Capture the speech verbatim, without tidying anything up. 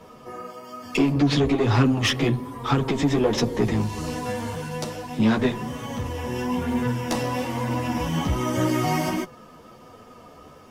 एक दूसरे के लिए हर मुश्किल, हर किसी से लड़ सकते थे हम, याद है?